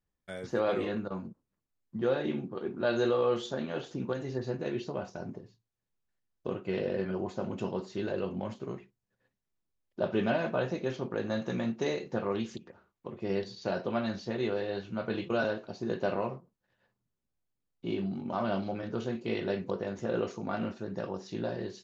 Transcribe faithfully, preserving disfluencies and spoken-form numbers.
Eh, Se va pero viendo. Yo hay, las de los años cincuenta y sesenta he visto bastantes, porque me gusta mucho Godzilla y los monstruos. La primera me parece que es sorprendentemente terrorífica, porque es- se la toman en serio, es una película de- casi de terror y vamos, hay momentos en que la impotencia de los humanos frente a Godzilla es